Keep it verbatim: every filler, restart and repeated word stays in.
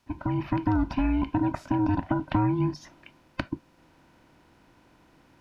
Agree for military and extended outdoor use.